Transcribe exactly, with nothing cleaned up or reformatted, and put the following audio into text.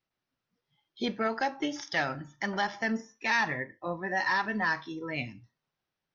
He broke up these stones and left them scattered over the Abenaki land.